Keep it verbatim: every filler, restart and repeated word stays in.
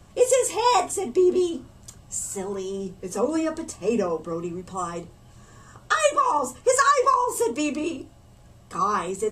It's his head, said Bibi. Silly, it's only a potato, Brody replied. Eyeballs, his eyeballs, said Bibi. Guys, it's